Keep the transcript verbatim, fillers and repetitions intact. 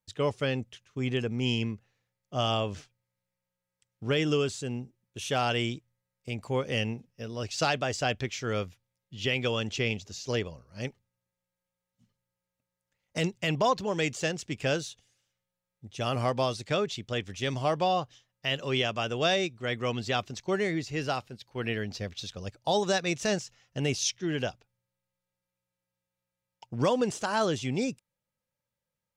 his girlfriend tweeted a meme of Ray Lewis and Bisciotti in court, and, and like side by side picture of Django Unchained, the slave owner, right? And and Baltimore made sense because John Harbaugh is the coach. He played for Jim Harbaugh. And, oh, yeah, by the way, Greg Roman's the offense coordinator. He was his offense coordinator in San Francisco. Like, all of that made sense, and they screwed it up. Roman's style is unique.